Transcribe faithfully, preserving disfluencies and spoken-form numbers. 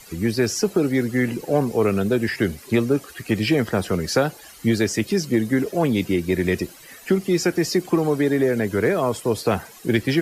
yüzde sıfır virgül on oranında düştü. Yıllık tüketici enflasyonu ise yüzde sekiz virgül on yediye geriledi. Türkiye İstatistik Kurumu verilerine göre Ağustos'ta üretici